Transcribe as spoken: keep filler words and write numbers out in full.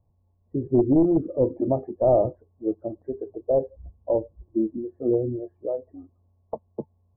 His reviews of dramatic art were considered the best of these miscellaneous writings.